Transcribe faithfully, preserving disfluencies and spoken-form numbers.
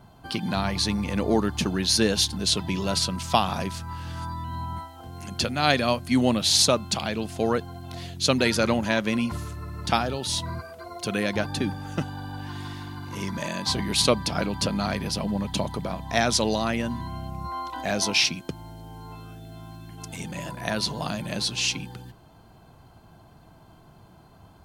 recognizing in order to resist. This would be lesson five. And tonight, if you want a subtitle for it, some days I don't have any titles. Today I got two. Amen. So your subtitle tonight is I want to talk about as a lion, as a sheep. Amen. As a lion, as a sheep.